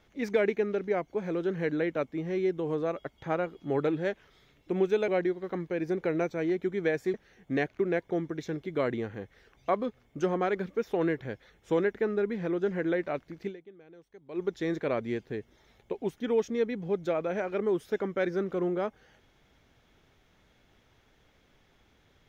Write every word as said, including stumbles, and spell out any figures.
इस गाड़ी के अंदर भी आपको हेलोजन हेडलाइट आती हैं। ये दो हज़ार अठारह मॉडल है, तो मुझे लगा गाड़ियों का कंपैरिजन करना चाहिए क्योंकि वैसे नेक टू नेक कंपटीशन की गाड़ियां हैं। अब जो हमारे घर पे सोनेट है, सोनेट के अंदर भी हेलोजन हेडलाइट आती थी, लेकिन मैंने उसके बल्ब चेंज करा दिए थे, तो उसकी रोशनी अभी बहुत ज़्यादा है। अगर मैं उससे कंपैरिजन करूँगा